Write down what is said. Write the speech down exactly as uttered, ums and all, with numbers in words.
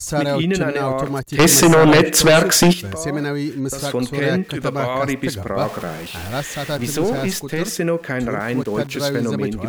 mit ihnen eine Art Tesseno-Netzwerk sichtbar, das von Kent über Bari bis Prag reicht. Wieso ist Tesseno kein rein deutsches Phänomen